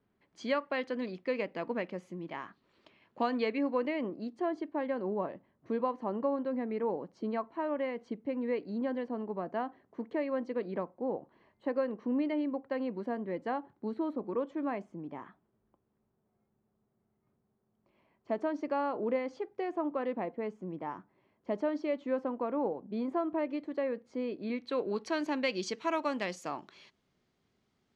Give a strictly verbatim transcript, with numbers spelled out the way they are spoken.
지역 발전을 이끌겠다고 밝혔습니다. 권 예비 후보는 이천십팔 년 오월 불법 선거운동 혐의로 징역 팔 월에 집행유예 이 년을 선고받아 국회의원직을 잃었고 최근 국민의힘 복당이 무산되자 무소속으로 출마했습니다. 제천시가 올해 십 대 성과를 발표했습니다. 제천시의 주요 성과로 민선 팔 기 투자 유치 일조 오천삼백이십팔억 원 달성,